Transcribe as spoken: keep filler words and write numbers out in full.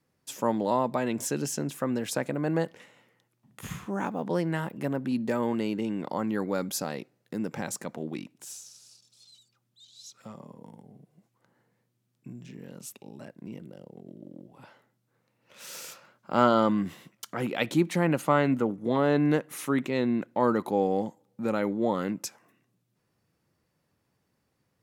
from law-abiding citizens from their Second Amendment, probably not going to be donating on your website in the past couple weeks. So, just letting you know. Um, I, I keep trying to find the one freaking article that I want.